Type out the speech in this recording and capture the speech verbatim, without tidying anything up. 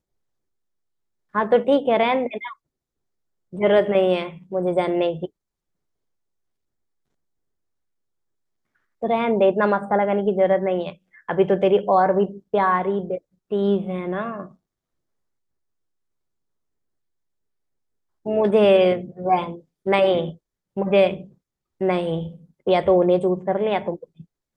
हाँ तो ठीक है, रहने देना। जरूरत नहीं है मुझे जानने की। तो रहने दे, इतना मस्का लगाने की जरूरत नहीं है। अभी तो तेरी और भी प्यारी बेस्टीज है ना। मुझे रहन नहीं। मुझे नहीं। या तो उन्हें चूज कर ले या तो मुझे।